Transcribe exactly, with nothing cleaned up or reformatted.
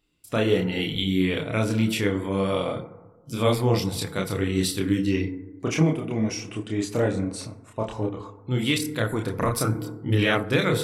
состояние и различия в возможностях, которые есть у людей. Почему ты думаешь, что тут есть разница в подходах? Ну, есть какой-то процент миллиардеров,